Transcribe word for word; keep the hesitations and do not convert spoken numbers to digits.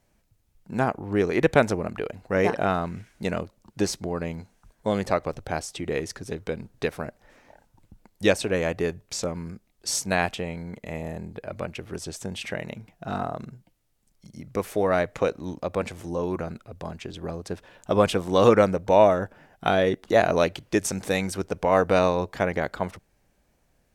Not really. It depends on what I'm doing, right? Yeah. Um, you know, this morning, well, let me talk about the past two days because they've been different. Yesterday, I did some snatching and a bunch of resistance training. Um, before I put a bunch of load on, a bunch is relative, a bunch of load on the bar, I, yeah, like did some things with the barbell, kind of got comfortable.